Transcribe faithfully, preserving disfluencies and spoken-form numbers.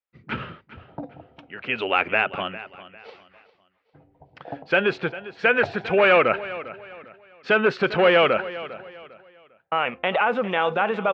Your kids will like that pun. Send this to send this to Toyota. Send this to Toyota. Time. And as of now, that is about